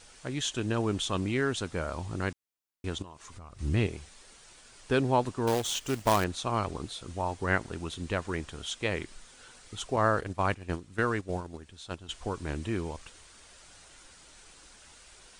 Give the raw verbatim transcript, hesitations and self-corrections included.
I used to know him some years ago, and I he has not forgotten me." Then, while the girls stood by in silence, and while Grantley was endeavoring to escape, the squire invited him very warmly to send his portmanteau up to